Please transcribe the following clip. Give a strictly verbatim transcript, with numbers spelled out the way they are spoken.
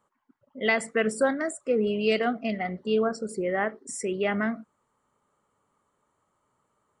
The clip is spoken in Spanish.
Las personas que vivieron en la antigua sociedad se llaman